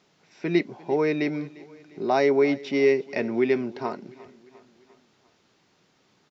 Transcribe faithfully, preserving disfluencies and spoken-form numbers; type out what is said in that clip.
Philip Hoalim Lai Weijie and William Tan